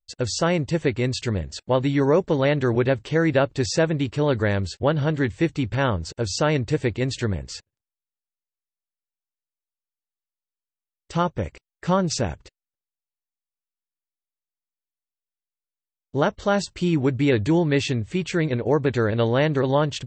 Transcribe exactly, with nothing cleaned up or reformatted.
of scientific instruments, while the Europa lander would have carried up to seventy kilograms (one hundred fifty pounds) of scientific instruments. Topic: Concept. Laplace P would be a dual mission featuring an orbiter and a lander launched